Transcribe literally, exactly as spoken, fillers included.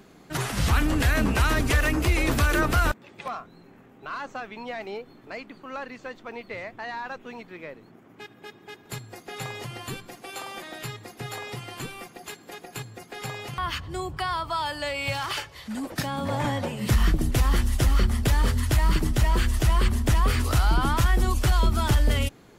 NASA விஞ்ஞானி night ஃபுல்லா research பண்ணிட்டு டயர்டா தூங்கிட்டு இருக்காரு. నువ్వు కావాలయ్యా నువ్వు కావాలి